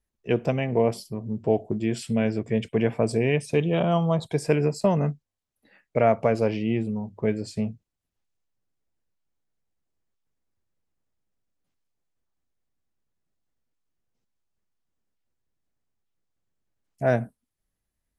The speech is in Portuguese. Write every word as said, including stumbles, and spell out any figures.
Eu também gosto um pouco disso, mas o que a gente podia fazer seria uma especialização, né? Para paisagismo, coisa assim. É,